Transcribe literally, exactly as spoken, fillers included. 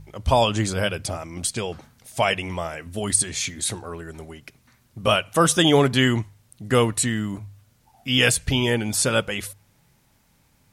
apologies ahead of time. I'm still fighting my voice issues from earlier in the week. But first thing you want to do, go to E S P N and set up a